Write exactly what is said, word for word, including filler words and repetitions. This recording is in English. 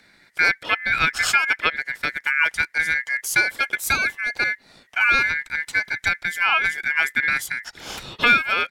The puppy likes to show the public and figure out it isn't it safe and it's safe right there. And to the dead as well, isn't it, as the message. However,